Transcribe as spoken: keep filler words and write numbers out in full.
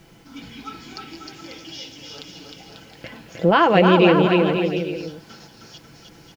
Слава Мерилу!